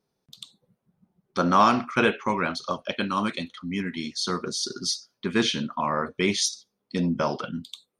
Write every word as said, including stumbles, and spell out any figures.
The non-credit programs of Economic and Community Services Division are based in Belden.